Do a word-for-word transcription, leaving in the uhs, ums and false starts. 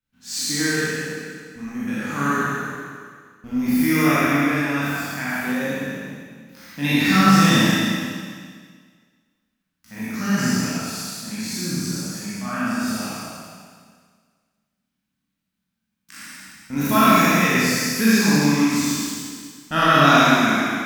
Spirit, when we've been hurt, when we feel like we've been left half dead. And he comes in, and he cleanses us, and he soothes us, and he binds us up. And the funny thing is, physical wounds, I don't know about you,